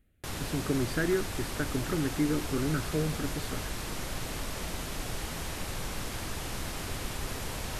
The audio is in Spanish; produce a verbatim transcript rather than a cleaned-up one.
Es un comisario que está comprometido con una joven profesora.